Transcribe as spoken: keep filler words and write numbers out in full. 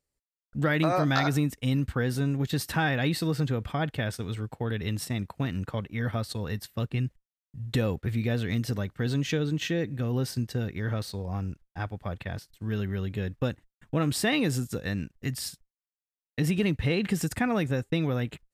Writing uh, for magazines I, in prison, which is tight. I used to listen to a podcast that was recorded in San Quentin called Ear Hustle. It's fucking dope. If you guys are into like prison shows and shit, go listen to Ear Hustle on Apple Podcasts. It's really, really good. But what I'm saying is, it's and it's is he getting paid? Because it's kind of like that thing where like